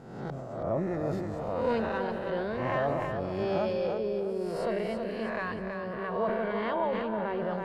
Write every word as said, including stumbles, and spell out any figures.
Ou entrar na França, e sobreviver na rua Coronel ou alguém no bairrão?